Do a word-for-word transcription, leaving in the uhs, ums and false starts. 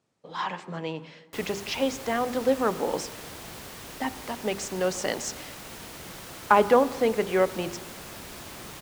a lot of money to just chase down deliverables. That, that makes no sense. I don't think that Europe needs